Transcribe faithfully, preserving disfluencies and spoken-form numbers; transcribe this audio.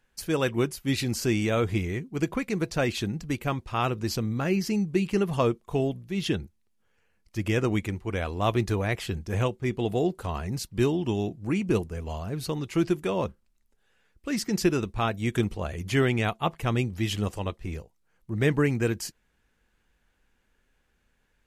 It's Phil Edwards, Vision C E O here, with a quick invitation to become part of this amazing beacon of hope called Vision. Together we can put our love into action to help people of all kinds build or rebuild their lives on the truth of God. Please consider the part you can play during our upcoming Visionathon appeal, remembering that it's